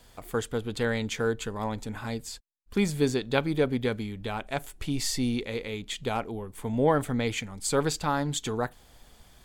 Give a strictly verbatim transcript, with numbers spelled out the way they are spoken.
First Presbyterian Church of Arlington Heights, please visit w w w dot f p c a h dot org for more information on service times, direct